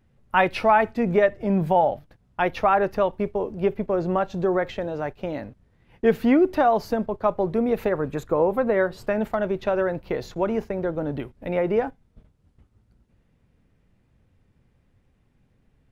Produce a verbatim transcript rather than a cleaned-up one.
I try to get involved. I try to tell people, give people as much direction as I can. If you tell a simple couple, do me a favor, just go over there, stand in front of each other and kiss, what do you think they're going to do? Any idea?